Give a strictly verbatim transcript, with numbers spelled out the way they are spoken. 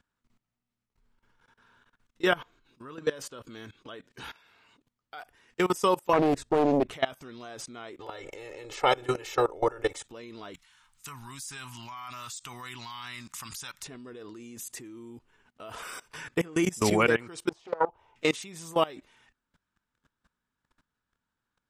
Yeah, really bad stuff, man. Like, I, it was so funny explaining to Catherine last night, like, and, and try to do it in short order to explain, like, the Rusev Lana storyline from September that leads to uh, that leads the to wedding. That Christmas show, and she's just like,